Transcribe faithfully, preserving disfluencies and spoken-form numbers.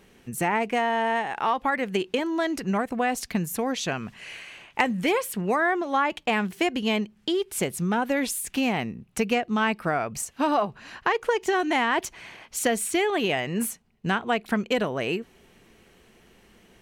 Gonzaga, all part of the Inland Northwest Consortium. And this worm-like amphibian eats its mother's skin to get microbes. Oh, I clicked on that. Caecilians, not like from Italy.